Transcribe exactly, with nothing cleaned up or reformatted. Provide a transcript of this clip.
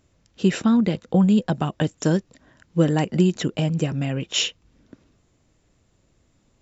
he found that only about a third were likely to end their marriage